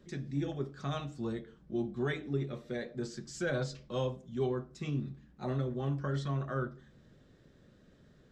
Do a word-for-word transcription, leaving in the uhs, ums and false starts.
to deal with conflict will greatly affect the success of your team. I don't know one person on earth